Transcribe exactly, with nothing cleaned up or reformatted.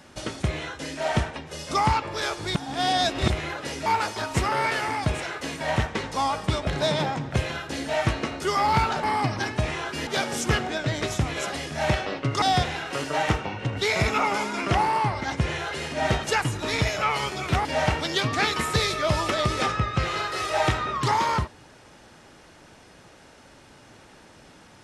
God will be there. All of your trials, God will be there. To all of your tribulations, God, lean on the Lord. Just lean on the Lord when you can't see your way. God.